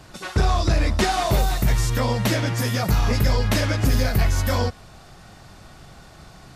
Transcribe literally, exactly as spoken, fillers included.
Don't let it go. X gon' give it to ya. He gon' give it to ya. X gon'